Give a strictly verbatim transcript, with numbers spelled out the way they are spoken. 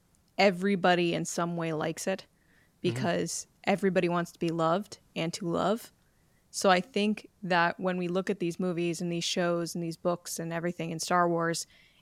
everybody in some way likes it because mm-hmm. everybody wants to be loved and to love. So I think that when we look at these movies and these shows and these books and everything in Star Wars,